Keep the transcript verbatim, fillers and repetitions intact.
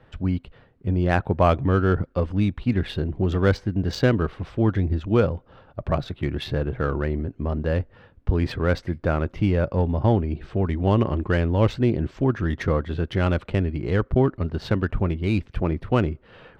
week in the Aquebogue murder of Lee Peterson, was arrested in December for forging his will, a prosecutor said at her arraignment Monday. Police arrested Donatia O'Mahony, forty-one, on grand larceny and forgery charges at John F. Kennedy Airport on December twenty-eighth, twenty twenty.